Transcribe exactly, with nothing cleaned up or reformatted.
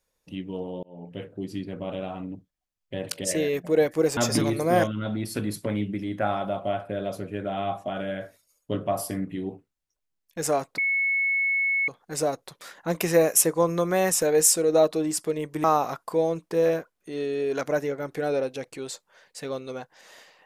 tipo per cui si separeranno, perché Sì, pure, pure se ha c'è, secondo visto, me. non ha visto disponibilità da parte della società a fare quel passo in più. Esatto. Esatto, anche se secondo me se avessero dato disponibilità a Conte, eh, la pratica campionato era già chiusa, secondo me.